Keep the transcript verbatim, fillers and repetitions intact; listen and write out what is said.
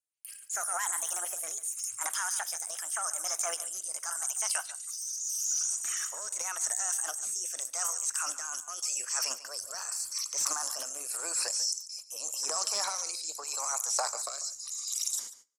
So for right now, they're getting rid of the elites and the power structures that they control, the military, the media, the government, et cetera. Woe to the hammer to the earth and of the sea, for the devil is come down unto you, having great wrath. This man's going to move ruthless. He, he don't care how many people he don't have to sacrifice.